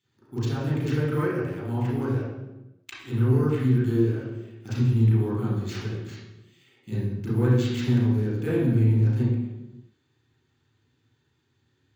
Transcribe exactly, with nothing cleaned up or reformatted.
which I think is a great idea. I'm all for that. In order for you to do that, I think you need to work on these things. And the way this was handled the other day in the meeting, I think